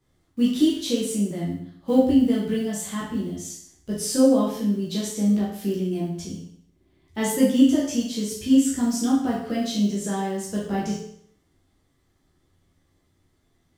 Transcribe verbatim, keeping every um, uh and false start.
We keep chasing them, hoping they'll bring us happiness, but so often we just end up feeling empty. As the Gita teaches, peace comes not by quenching desires but by de-